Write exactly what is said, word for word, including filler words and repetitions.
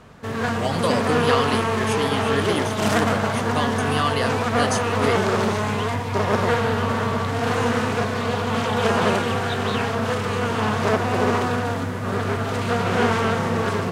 广岛中央鲤鱼是一支隶属日本职棒中央联盟的球队。